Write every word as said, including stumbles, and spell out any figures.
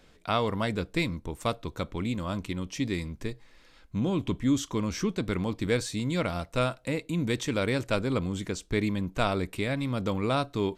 ha ormai da tempo fatto capolino anche in Occidente, molto più sconosciuta e per molti versi ignorata è invece la realtà della musica sperimentale, che anima da un lato